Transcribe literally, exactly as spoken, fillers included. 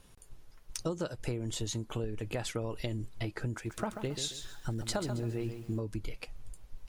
Other appearances include a guest role in "A Country Practice" and the telemovie "Moby Dick".